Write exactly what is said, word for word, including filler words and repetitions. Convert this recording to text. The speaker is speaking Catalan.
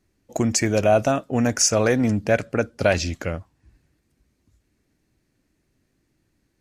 Considerada una excel·lent intèrpret tràgica.